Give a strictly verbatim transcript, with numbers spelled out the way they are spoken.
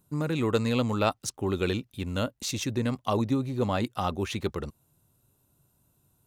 മ്യാൻമറിലുടനീളമുള്ള സ്കൂളുകളിൽ ഇന്ന് ശിശുദിനം ഔദ്യോഗികമായി ആഘോഷിക്കപ്പെടുന്നു.